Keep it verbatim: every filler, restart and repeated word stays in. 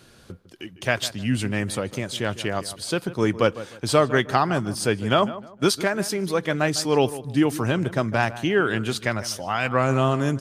catch the username, so I can't shout you out specifically, but I saw a great comment that said, you know, this kind of seems like a nice little deal for him to come back here and just kind of slide right on into